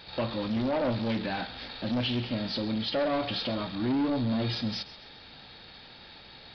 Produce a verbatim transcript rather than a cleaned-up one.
buckle, and you want to avoid that as much as you can. So when you start off, just start off real nice and